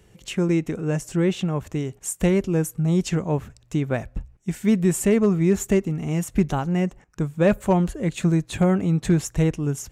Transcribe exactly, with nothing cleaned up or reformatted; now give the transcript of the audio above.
actually the illustration of the stateless nature of the web. If we disable view state in A S P dot net, the web forms actually turn into stateless